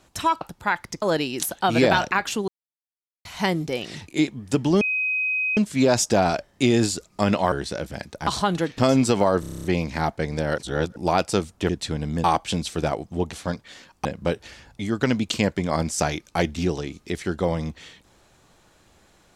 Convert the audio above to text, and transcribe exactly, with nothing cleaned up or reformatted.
talk the practicalities of it, yeah. about actually attending. It, the Balloon Fiesta is an R Vers event. A hundred tons of RVing happening there. There are lots of different options for that. We'll different, but you're going to be camping on site ideally if you're going